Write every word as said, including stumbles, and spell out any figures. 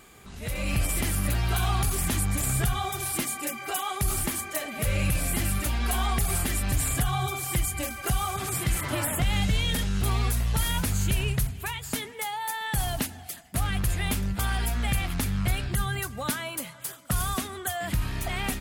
Hey, sister, go, sister, soul, sister, go, sister. Hey, sister, go, sister, soul, sister, go, sister. He said in a book while she freshened up. Boy, drink all of that magnolia wine on the